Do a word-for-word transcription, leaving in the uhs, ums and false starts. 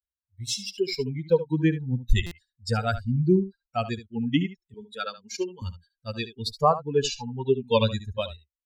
বিশিষ্ট সঙ্গীতজ্ঞদের মধ্যে যারা হিন্দু তাদের পণ্ডিত এবং যারা মুসলমান তাদের ওস্তাদ বলে সম্বোধন করা যেতে পারে।